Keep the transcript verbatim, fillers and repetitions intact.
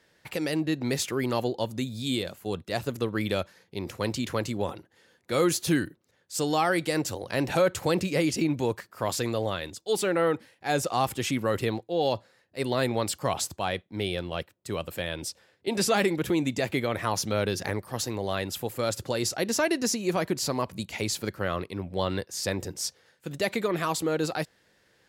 Recommended mystery novel of the year for Death of the Reader in twenty twenty-one goes to Sulari Gentill and her twenty eighteen book, Crossing the Lines, also known as After She Wrote Him, or A Line Once Crossed by me and like two other fans. In deciding between the Decagon House murders and Crossing the Lines for first place, I decided to see if I could sum up the case for the crown in one sentence. For the Decagon House murders, I